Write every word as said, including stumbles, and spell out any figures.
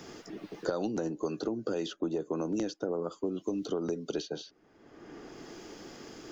Kaunda encontró un país cuya economía estaba bajo el control de empresas.